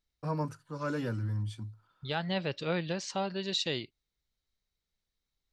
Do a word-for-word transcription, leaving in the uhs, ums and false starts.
daha mantıklı hale geldi benim için. Yani evet öyle, sadece şey,